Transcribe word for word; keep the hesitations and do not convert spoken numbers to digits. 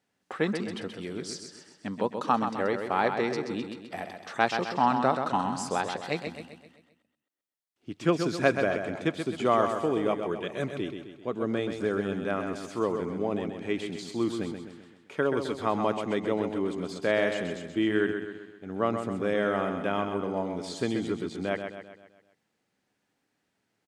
print interviews, and book commentary five days a week at trashotron.com slash egging. He tilts his head back and tips the jar fully upward to empty what remains therein down his throat in one impatient sluicing, careless of how much may go into his mustache and his beard, and run from there on downward along the sinews of his neck.